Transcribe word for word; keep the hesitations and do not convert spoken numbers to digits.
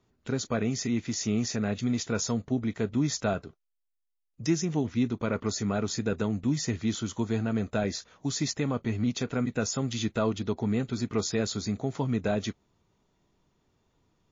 transparência e eficiência na administração pública do Estado. Desenvolvido para aproximar o cidadão dos serviços governamentais, o sistema permite a tramitação digital de documentos e processos em conformidade